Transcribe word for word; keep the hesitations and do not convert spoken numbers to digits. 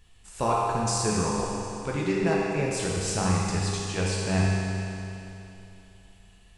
thought considerable, but he did not answer the scientist just then.